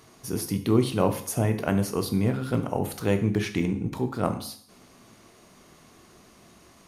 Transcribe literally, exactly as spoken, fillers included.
Es ist die Durchlaufzeit eines aus mehreren Aufträgen bestehenden Programms.